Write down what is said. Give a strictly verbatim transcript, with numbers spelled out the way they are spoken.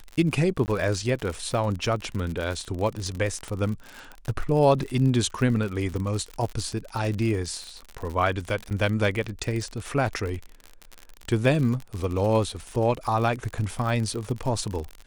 Incapable as yet of sound judgment as to what is best for them, applaud indiscriminately the most opposite ideas, provided that in them they get a taste of flattery. To them the laws of thought are like the confines of the possible.